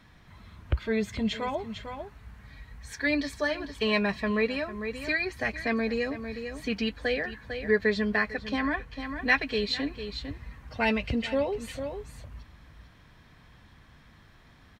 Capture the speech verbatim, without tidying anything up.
Cruise control. Cruise control. Screen display with A M F M radio, Sirius X M radio, C D player, rear vision backup camera, navigation, climate controls,